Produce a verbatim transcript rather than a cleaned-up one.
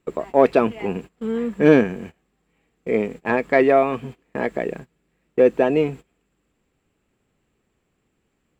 ก็อจังกุงเออเอออากายออากายอเจอตานี่